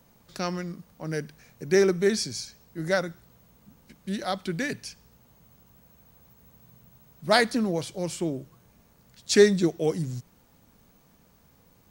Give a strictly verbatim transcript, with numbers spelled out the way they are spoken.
coming on a, a daily basis. You got to be up to date. Writing was also changing or evolving.